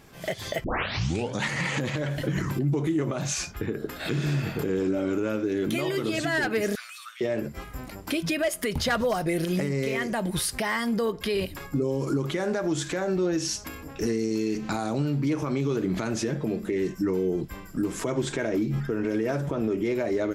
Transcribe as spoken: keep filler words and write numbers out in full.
Un poquillo más, eh, la verdad. Eh, ¿Qué no, lo lleva sí, a ver? Bien. ¿Qué lleva este chavo a Berlín? Eh, ¿Qué anda buscando? ¿Qué? Lo, lo que anda buscando es eh, a un viejo amigo de la infancia, como que lo, lo fue a buscar ahí, pero en realidad cuando llega allá